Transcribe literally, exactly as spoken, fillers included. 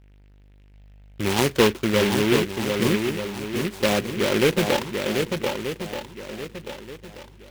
Now go to the root, to the root, start your little ball, your little ball, little ball, your little ball, little ball.